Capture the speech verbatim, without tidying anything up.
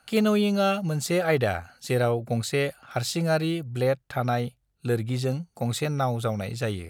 केन'यिङा मोनसे आयदा जेराव गंसे हारसिङारि ब्लेड थानाय लोरगिजों गंसे नाव जावनाय जायो।